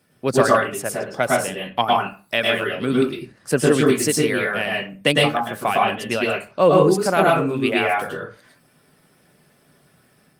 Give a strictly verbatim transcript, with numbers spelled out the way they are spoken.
what's already been set as precedent on every movie. Except for we can sit here and think about it for five minutes and be like, oh, what was cut out of a movie after?